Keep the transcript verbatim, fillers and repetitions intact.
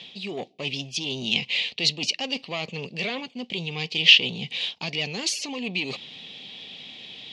ее поведение. То есть быть адекватным, грамотно принимать решения. А для нас, самолюбивых,